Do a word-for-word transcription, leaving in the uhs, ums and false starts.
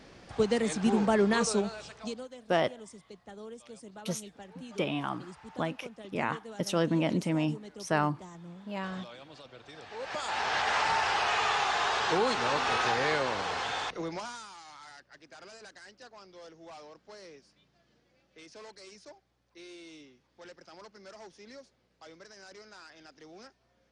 Después de recibir un balonazo, but just damn, like, yeah, it's really been getting to me, so, yeah. Fuimos a quitarla de la cancha cuando el jugador, pues, hizo lo que hizo y, pues, le prestamos los primeros auxilios. Había un veterinario en la, en la tribuna